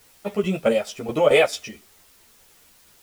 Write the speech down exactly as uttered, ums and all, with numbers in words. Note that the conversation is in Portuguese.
Campo de empréstimo do Oeste